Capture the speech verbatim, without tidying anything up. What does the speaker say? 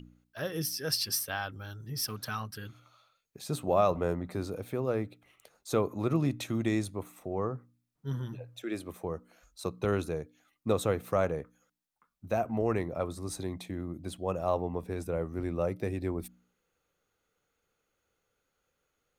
Uh, it's that's just sad, man. He's so talented. It's just wild, man, because I feel like so literally two days before yeah, Mhm. two days before, so Thursday no, sorry, Friday. That morning, I was listening to this one album of his that I really liked that he did with